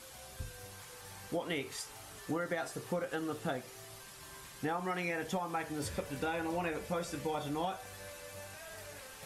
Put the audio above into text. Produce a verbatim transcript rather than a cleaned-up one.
What next? We're about to put it in the pig. Now I'm running out of time making this clip today and I want to have it posted by tonight.